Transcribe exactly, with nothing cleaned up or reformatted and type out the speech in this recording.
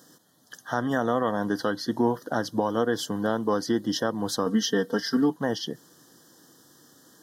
همین الان راننده تاکسی گفت از بالا رسوندن بازی دیشب مساوی شه تا شلوغ نشه.